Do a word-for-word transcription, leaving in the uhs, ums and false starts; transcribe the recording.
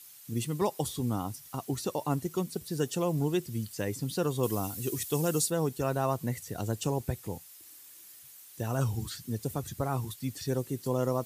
Když mi bylo osmnáct a už se o antikoncepci začalo mluvit více, jsem se rozhodla, že už tohle do svého těla dávat nechci a začalo peklo. To je ale hust, mně to fakt připadá hustý tři roky tolerovat